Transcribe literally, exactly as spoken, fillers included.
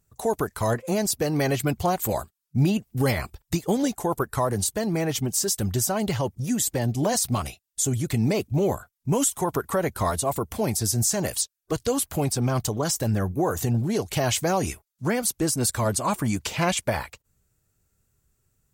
corporate card, and spend management platform. Meet Ramp, the only corporate card and spend management system designed to help you spend less money so you can make more. Most corporate credit cards offer points as incentives, but those points amount to less than their worth in real cash value. Ramp's business cards offer you cash back.